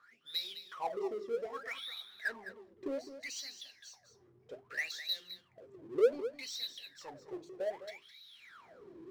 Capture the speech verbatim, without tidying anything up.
made promises with Abraham and to his descendants, to bless them with many descendants and prosperity.